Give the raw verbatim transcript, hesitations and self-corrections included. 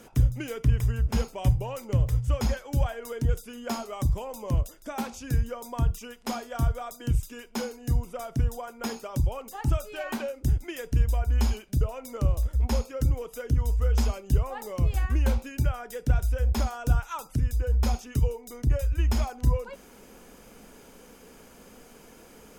Native free paper bun. So get wild when you see her come. Cause she your man trick by her biscuit. Then use her for one night of fun. So tell them, matey body it done. But you know say you fresh and young. Matey now get a cent call her accident. Cause she hungry get lick and run.